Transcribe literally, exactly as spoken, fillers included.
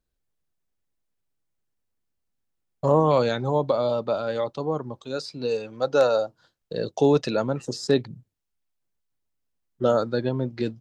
اه يعني هو بقى بقى يعتبر مقياس لمدى قوة الأمان في السجن. لا ده جامد جدا.